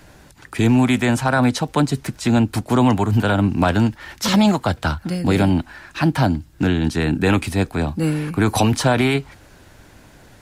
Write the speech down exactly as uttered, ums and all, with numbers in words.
괴물이 된 사람의 첫 번째 특징은 부끄러움을 모른다라는 말은 참인 것 같다. 네네. 뭐 이런 한탄을 이제 내놓기도 했고요. 네. 그리고 검찰이